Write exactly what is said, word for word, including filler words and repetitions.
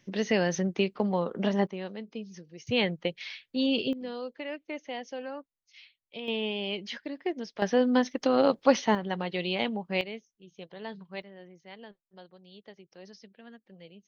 siempre se va a sentir como relativamente insuficiente. Y, y no creo que sea solo, eh, yo creo que nos pasa más que todo, pues a la mayoría de mujeres y siempre las mujeres, así sean las más bonitas y todo eso, siempre van a tener